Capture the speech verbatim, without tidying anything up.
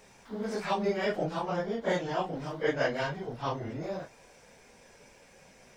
มันจะทำยังไงผมทำอะไรไม่เป็นแล้วผมทำเป็นแต่งานที่ผมทำอยู่เนี่ย